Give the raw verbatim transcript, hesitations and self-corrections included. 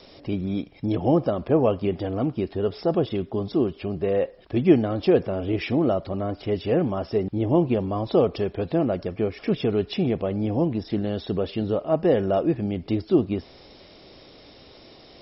Ti Nihon tang Pewa ki Denlam ki Turab Sabashi Gunzu Chungde Pyu Nangcho tang Rishun la Tonan Checher Mase Nihon ki Mangso Che Pyoton la Gyabjo Shukshiru Chinyeba Nihon ki Silin Suba Shinzo Abe la Upimi Dikzu ki